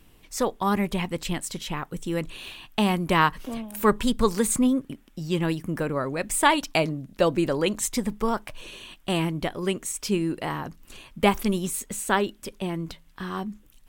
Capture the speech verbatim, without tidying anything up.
So honored to have the chance to chat with you. And and uh, yeah. for people listening, you know, you can go to our website and there'll be the links to the book and uh, links to uh, Bethany's site. And um,